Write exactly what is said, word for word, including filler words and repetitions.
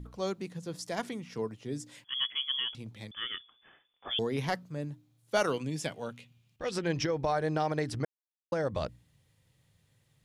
workload because of staffing shortages. Corey Heckman, Federal News Network. President Joe Biden nominates Mayor Claire Butt